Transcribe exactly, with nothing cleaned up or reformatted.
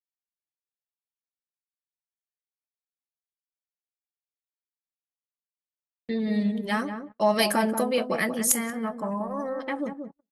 Ừ, đó. Ủa vậy còn công việc của anh thì sao? Nó có áp lực?